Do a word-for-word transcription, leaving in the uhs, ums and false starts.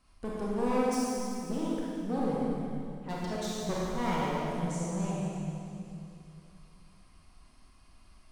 But the Lord's weak woman had touched the pride of his name.